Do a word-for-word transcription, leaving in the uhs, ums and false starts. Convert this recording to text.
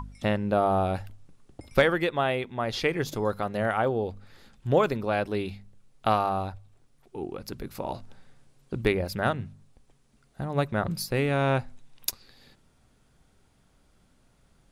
And uh, if I ever get my, my shaders to work on there, I will more than gladly... Uh, oh, that's a big fall. It's a big-ass mountain. I don't like mountains. They, uh...